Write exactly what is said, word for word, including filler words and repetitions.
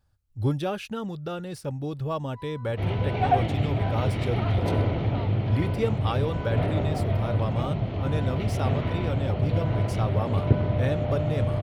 ગુંજાશના મુદ્દાને સંબોધવા માટે બેટરી ટેક્નોલોજીનો વિકાસ જરૂરી છે. લિથિયમ આયોન બેટરીને સુધારવામાં અને નવી સામગ્રી અને અભિગમ વિકસાવવામાં એમ બંનેમાં.